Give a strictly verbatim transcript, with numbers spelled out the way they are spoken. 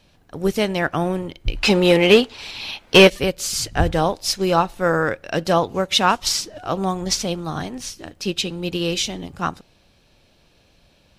within their own community. If it's adults, we offer adult workshops along the same lines, uh, teaching mediation and conflict.